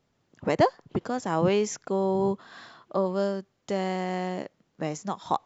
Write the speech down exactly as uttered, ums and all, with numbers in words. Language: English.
weather because I always go over there where it's not hot